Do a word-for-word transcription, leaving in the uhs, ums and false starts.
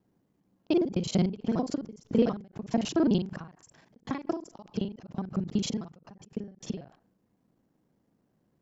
In addition, it can also display on the professional name cards the titles obtained upon completion of a particular tier.